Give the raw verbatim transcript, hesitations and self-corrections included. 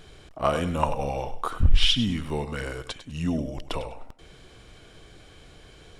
Eine ork skiver med Jota.